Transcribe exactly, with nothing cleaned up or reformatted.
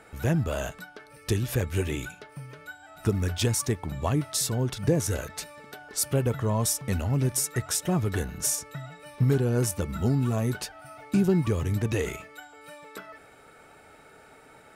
November till February. The majestic white salt desert, spread across in all its extravagance, mirrors the moonlight even during the day.